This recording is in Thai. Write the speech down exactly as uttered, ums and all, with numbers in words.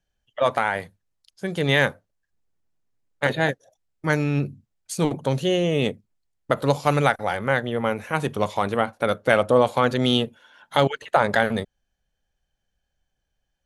เราตายซึ่งเกมเนี้ยอ่าใช่มันสนุกตรงที่แบบตัวละครมันหลากหลายมากมีประมาณห้าสิบตัวละครใช่ป่ะแต่ละแต่ละตัวละครจะมีอาวุธที่ต่างกัน